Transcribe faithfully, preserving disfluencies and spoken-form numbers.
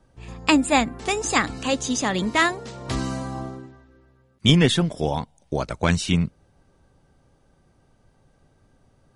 按赞、分享，开启小铃铛。您的生活，我的关心。